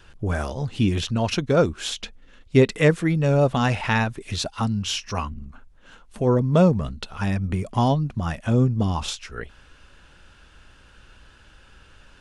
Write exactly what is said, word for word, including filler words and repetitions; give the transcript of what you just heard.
Well, he is not a ghost, yet every nerve I have is unstrung. For a moment I am beyond my own mastery.